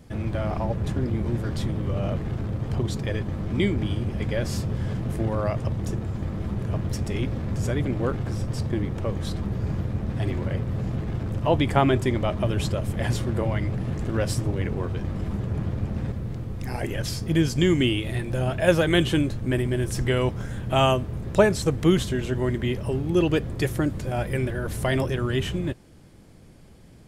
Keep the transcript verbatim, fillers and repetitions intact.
And uh, I'll turn you over to uh, post-edit new me, I guess, for uh, up to up to date. Does that even work? Because it's going to be post. Anyway, I'll be commenting about other stuff as we're going the rest of the way to orbit. Ah, yes, it is new me, and uh, as I mentioned many minutes ago, uh, plans for the boosters are going to be a little bit different uh, in their final iteration.